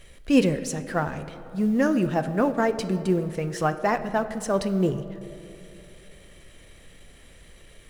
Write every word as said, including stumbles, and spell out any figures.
"Peters," I cried, "you know you have no right to be doing things like that without consulting me."